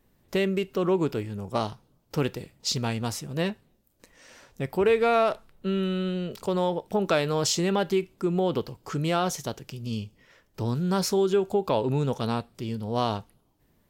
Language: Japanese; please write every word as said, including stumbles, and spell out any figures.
じゅうビットログというのが取れてしまいますよね。でこれがうーんこの今回のシネマティックモードと組み合わせたときにどんな相乗効果を生むのかなっていうのは